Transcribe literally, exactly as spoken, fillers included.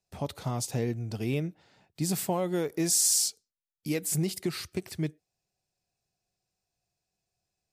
Podcast-Helden drehen. Diese Folge ist jetzt nicht gespickt mit